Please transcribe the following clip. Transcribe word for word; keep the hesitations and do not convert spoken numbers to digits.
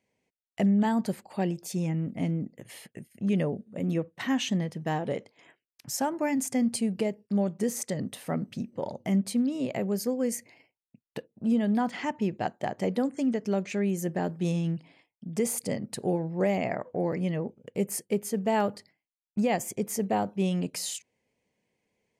amount of quality and, and you know, and you're passionate about it, some brands tend to get more distant from people. And to me, I was always, you know, not happy about that. I don't think that luxury is about being distant or rare or, you know, it's it's about, yes, it's about being extreme.